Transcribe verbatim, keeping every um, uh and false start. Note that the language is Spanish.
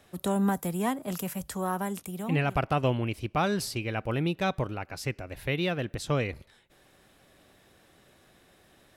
autor material el que efectuaba el tiro. En el apartado municipal sigue la polémica por la caseta de feria del P S O E.